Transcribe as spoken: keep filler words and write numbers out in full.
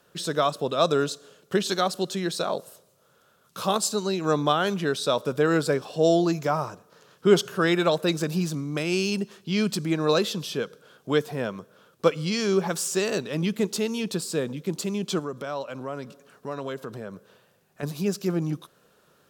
preach the gospel to others, preach the gospel to yourself. Constantly remind yourself that there is a holy God who has created all things, and he's made you to be in relationship with him. But you have sinned, and you continue to sin. You continue to rebel and run, run away from him. And he has given you